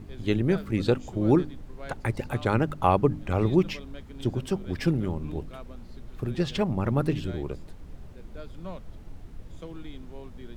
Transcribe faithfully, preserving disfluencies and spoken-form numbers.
ییٚلہ مےٚ فریزر کھوٗل تہٕ اتہِ اچانک آبہٕ ڈل وُچھ ژٕ گوژھکھ وُچھن میون بُتھ۔ فرجس چھےٚ مرمتٕچ ضروٗرت۔